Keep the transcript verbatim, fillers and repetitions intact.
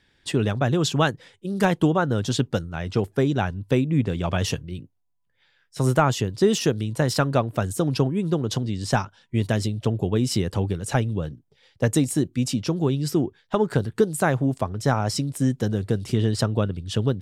去了两百六十万，应该多半呢就是本来就非蓝非绿的摇摆选民。上次大选，这些选民在香港反送中运动的冲击之下，因为担心中国威胁，投给了蔡英文。但这一次比起中国因素，他们可能更在乎房价、薪资等等更贴身相关的民生问题。